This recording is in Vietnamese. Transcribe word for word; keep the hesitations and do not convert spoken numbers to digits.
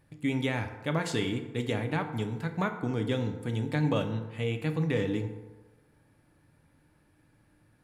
chuyên gia, các bác sĩ để giải đáp những thắc mắc của người dân về những căn bệnh hay các vấn đề liên